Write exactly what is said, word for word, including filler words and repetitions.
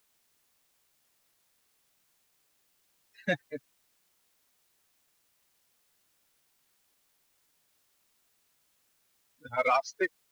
हाँ, रास्ते